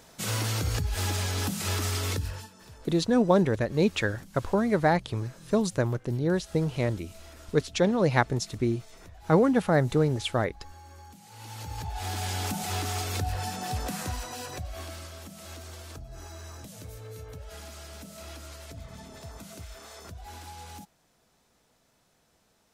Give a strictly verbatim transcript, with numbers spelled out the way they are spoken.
It is no wonder that nature, abhorring a vacuum, fills them with the nearest thing handy, which generally happens to be, I wonder if I am doing this right.